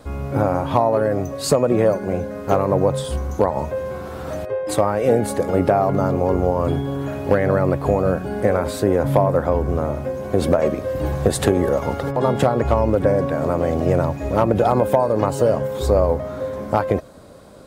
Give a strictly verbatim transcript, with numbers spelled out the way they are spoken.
uh, hollering, "Somebody help me, I don't know what's wrong." So I instantly dialed nine one one, ran around the corner, and I see a father holding uh, his baby, his two-year-old. When I'm trying to calm the dad down, I mean, you know, I'm a, I'm a father myself, so I can